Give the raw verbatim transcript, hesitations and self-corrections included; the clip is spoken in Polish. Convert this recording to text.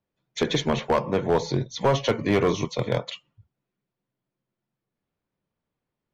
Przecież masz ładne włosy, zwłaszcza gdy je rozrzuca wiatr.